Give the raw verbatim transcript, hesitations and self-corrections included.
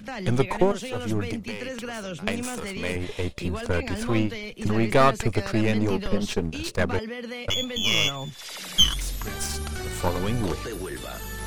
In the course of your debate of the ninth of May eighteen thirty-three, in regard to the triennial pension established, expressed the following way.